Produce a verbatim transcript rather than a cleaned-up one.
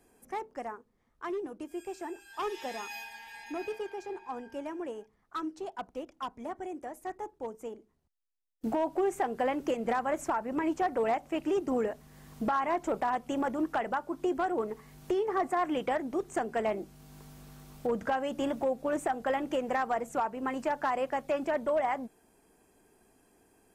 Subscribe करा आणि notification on करा। नोटिफिकेशन ऑन केल्यामुळे आमचे अपडेट आपल्यापर्यंत सतत पोहोचेल। गोकुळ संकलन केंद्रावर स्वाभिमानीच्या डोळ्यात फेकली धूळ। बारा छोटा हत्तीमधून कडबाकुट्टी भरून तीन हजार लिटर दूध संकलन। उदगाव येथील गोकुळ संकलन केंद्रावर स्वाभिमानीच्या कार्यकर्त्यांच्या डोळ्यात